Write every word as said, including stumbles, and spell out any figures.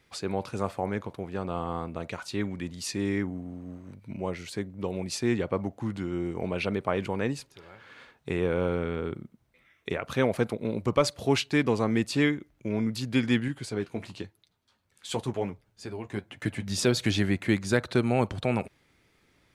forcément très informé quand on vient d'un, d'un quartier ou des lycées. Où... Moi, je sais que dans mon lycée, il n'y a pas beaucoup de... On ne m'a jamais parlé de journalisme. C'est vrai. Et, euh... Et après, en fait, on ne peut pas se projeter dans un métier où on nous dit dès le début que ça va être compliqué. Surtout pour nous. C'est drôle que tu, que tu te dis ça parce que j'ai vécu exactement... Et pourtant, non.